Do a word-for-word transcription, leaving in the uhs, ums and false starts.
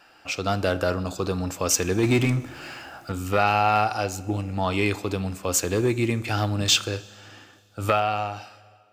شدن در درون خودمون فاصله بگیریم و از بنمایه خودمون فاصله بگیریم که همون عشقه و